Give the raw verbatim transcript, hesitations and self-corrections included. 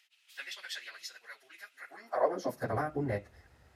També es pot accedir a la llista de correu pública recull arroba softcatalà punt net.